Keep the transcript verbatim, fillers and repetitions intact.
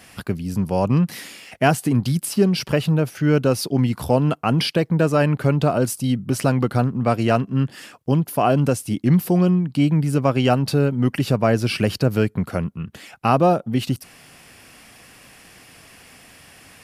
nachgewiesen worden. Erste Indizien sprechen dafür, dass Omikron ansteckender sein könnte als die bislang bekannten Varianten und vor allem, dass die Impfungen gegen diese Variante möglicherweise schlechter wirken könnten. Aber wichtig